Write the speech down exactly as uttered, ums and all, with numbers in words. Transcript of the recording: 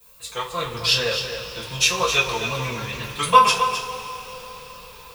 Какой бюджет? То есть ничего этого мы не увидели. То есть бабушка...